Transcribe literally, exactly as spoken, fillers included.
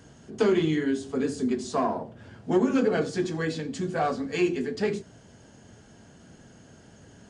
thirty years for this to get solved. Well, we're looking at a situation in two thousand eight. If it takes